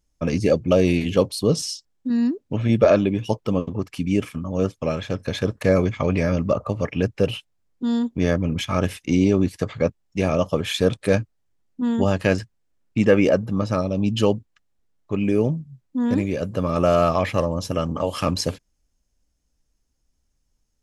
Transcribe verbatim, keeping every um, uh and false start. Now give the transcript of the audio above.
على ايزي ابلاي جوبز بس. امم. وفي بقى اللي بيحط مجهود كبير في ان هو يدخل على شركة شركة ويحاول يعمل بقى كفر ليتر، امم. ويعمل مش عارف ايه، ويكتب حاجات ليها علاقة بالشركة امم. وهكذا. في ده بيقدم مثلا على مية جوب كل يوم، امم. تاني بيقدم على عشرة مثلا او خمسة.